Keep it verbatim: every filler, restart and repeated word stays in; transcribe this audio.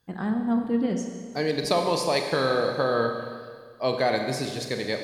And I don't know what it is. I mean, it's almost like her her oh god, and this is just gonna get